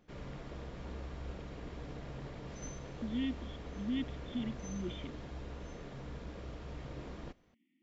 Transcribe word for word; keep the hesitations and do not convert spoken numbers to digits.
зет сорок восемь.